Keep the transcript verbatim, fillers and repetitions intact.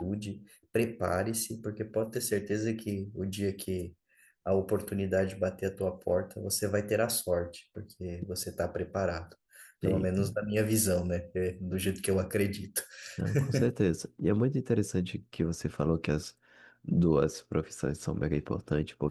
estude, prepare-se, porque pode ter certeza que o dia que a oportunidade bater a tua porta, você vai ter a sorte, porque você está preparado. Pelo menos Sim. da minha visão, né? É do jeito que eu acredito. Não, com certeza. E é muito interessante que você falou que as duas profissões são mega importantes,